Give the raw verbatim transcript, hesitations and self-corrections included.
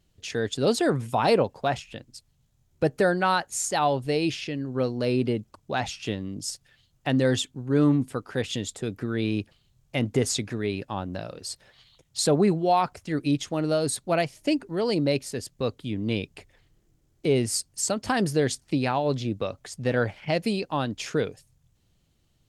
church? Those are vital questions, but they're not salvation related questions. And there's room for Christians to agree and disagree on those. So we walk through each one of those. What I think really makes this book unique is sometimes there's theology books that are heavy on truth,